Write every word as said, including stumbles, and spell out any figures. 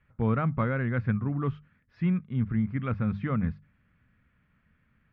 podrán pagar el gas en rublos sin infringir las sanciones.